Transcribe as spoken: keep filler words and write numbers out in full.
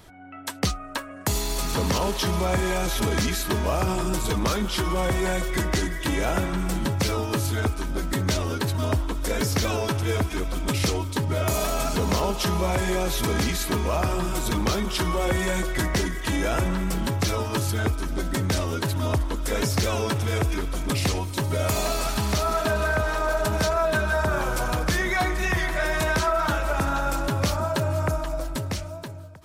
Замалчивая свои слова, заманчивая, как океан, летела свету, догоняла тьма, пока искал ответ, я тут нашел тебя. Замалчивая свои слова, заманчивая, как океан, летела свету, догоняла тьма, пока искал ответ, я тут нашел тебя.